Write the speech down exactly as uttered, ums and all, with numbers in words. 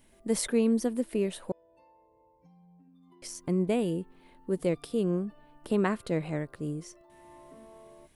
the screams of the fierce horse, and they, with their king, came after Heracles.